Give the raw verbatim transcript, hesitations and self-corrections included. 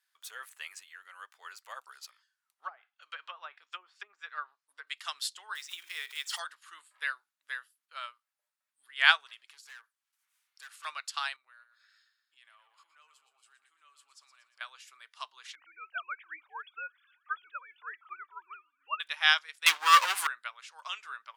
observe things that you're going to report as barbarism. Right, but but like those things that are that become stories, it's hard to prove their their uh, reality because they're they're from a time where, you know, who knows what was written, who knows what someone embellished when they published, and who knows how much recourse the person telling the story could have or wanted to have if they were over embellished or under embellished.